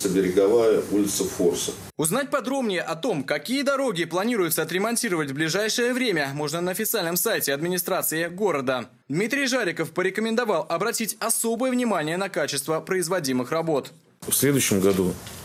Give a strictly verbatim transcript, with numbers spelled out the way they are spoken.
Береговая, улица Форса. Узнать подробнее о том, какие дороги планируется отремонтировать в ближайшее время, можно на официальном сайте администрации города. Дмитрий Жариков порекомендовал обратить особое внимание на качество производимых работ. В следующем году